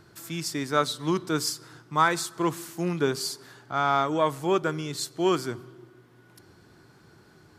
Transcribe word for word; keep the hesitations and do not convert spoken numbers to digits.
difíceis, as lutas mais profundas. Ah, o avô da minha esposa,